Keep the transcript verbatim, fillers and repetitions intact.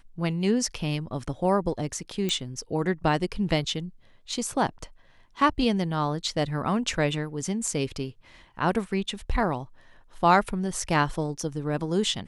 When news came of the horrible executions ordered by the convention, she slept, happy in the knowledge that her own treasure was in safety, out of reach of peril, far from the scaffolds of the Revolution.